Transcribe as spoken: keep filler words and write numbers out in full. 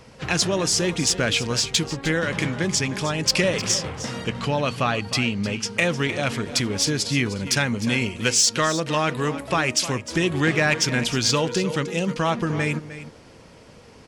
as well as safety specialists to prepare a convincing client's case. The qualified team makes every effort to assist you in a time of need. The Scarlett Law Group fights for big rig accidents resulting from improper maintenance.